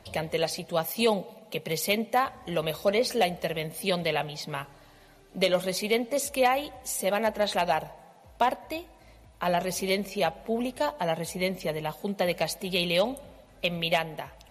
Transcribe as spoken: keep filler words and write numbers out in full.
que ante la situación que presenta, lo mejor es la intervención de la misma. De los residentes que hay, se van a trasladar parte a la residencia pública, a la residencia de la Junta de Castilla y León, en Miranda.